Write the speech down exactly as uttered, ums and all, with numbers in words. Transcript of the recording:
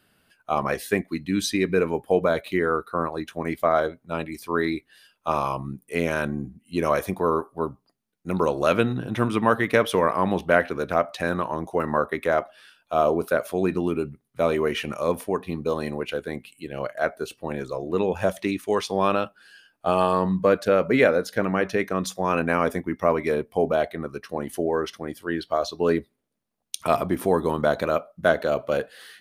Um, I think we do see a bit of a pullback here, currently twenty-five ninety-three. Um, and, you know, I think we're, we're number eleven in terms of market cap. So we're almost back to the top ten on CoinMarketCap uh, with that fully diluted valuation of fourteen billion, which I think, you know, at this point is a little hefty for Solana. Um, but, uh, but yeah, that's kind of my take on Solana. Now I think we probably get a pullback into the twenty-fours, twenty-threes possibly, uh, before going back it up, back up. But